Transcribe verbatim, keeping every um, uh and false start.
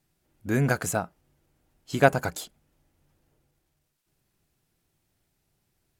文学座日が高き。